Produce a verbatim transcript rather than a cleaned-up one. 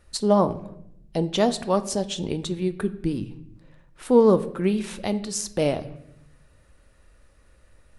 It's long, and just what such an interview could be, full of grief and despair.